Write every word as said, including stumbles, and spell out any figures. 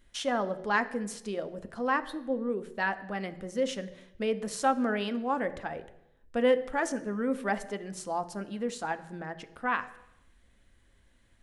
shell of blackened steel with a collapsible roof that, when in position, made the submarine watertight. But at present the roof rested in slots on either side of the magic craft.